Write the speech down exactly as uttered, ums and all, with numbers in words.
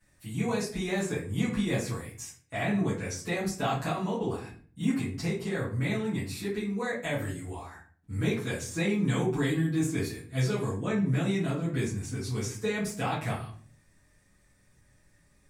U S P S and U P S rates. And with the Stamps dot com mobile app, you can take care of mailing and shipping wherever you are. Make the same no-brainer decision as over one million other businesses with Stamps dot com.